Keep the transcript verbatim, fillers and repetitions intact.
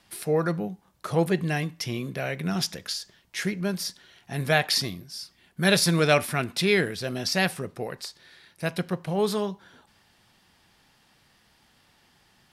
affordable COVID nineteen diagnostics, treatments, and vaccines. Medicine Without Frontiers, M S F, reports that the proposal